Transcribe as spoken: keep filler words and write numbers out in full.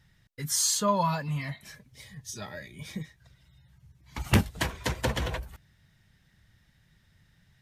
It's so hot in here. Sorry.